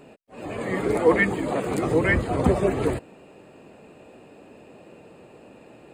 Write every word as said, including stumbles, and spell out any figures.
Orange, orange.